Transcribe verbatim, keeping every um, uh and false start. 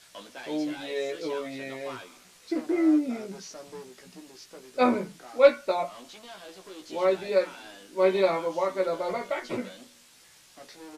我们再一起来思想神的话语。Oh, what the? Why do you, why do you have a walk in the back?